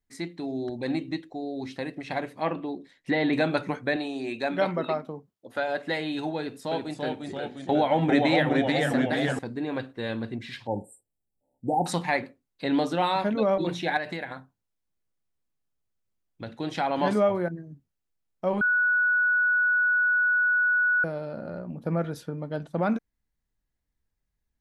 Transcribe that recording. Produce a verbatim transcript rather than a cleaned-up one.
كسبت وبنيت بيتكو واشتريت مش عارف ارض، تلاقي اللي جنبك يروح بني جنبك جنبك على طول، فتلاقي هو يتصاب انت هو عمر بيع وبيع، فالدنيا ما ما تمشيش خالص. ده ابسط حاجه. المزرعه ما تكونش على ترعه، ما تكونش على مصر. حلو قوي يعني. او متمرس في المجال ده. طب عندك